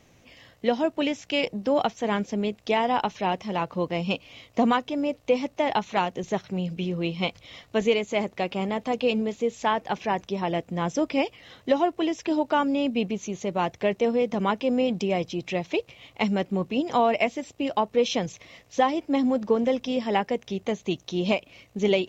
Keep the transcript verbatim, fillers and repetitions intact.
Lahore police के दो अफसरान समेत ग्यारह अफराद हलाक हो गए हैं। धमाके में तिहत्तर अफराद जख्मी भी हुए हैं। वजीर सेहत का कहना था कि इनमें से सात अफराद की हालत नाजुक है। लाहौर पुलिस के हुकाम ने बीबीसी से बात करते हुए धमाके में डीआईजी ट्रैफिक अहमद मुबीन और एसएसपी ऑपरेशंस जाहिद महमूद गोंदल की हलाकत की तस्दीक की है। जिला